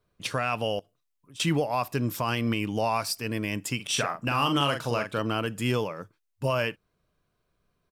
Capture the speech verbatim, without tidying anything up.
travel, she will often find me lost in an antique shop. Now, I'm not a collector. I'm not a dealer, but